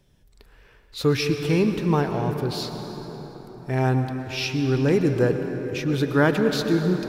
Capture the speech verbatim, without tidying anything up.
So she came to my office and she related that she was a graduate student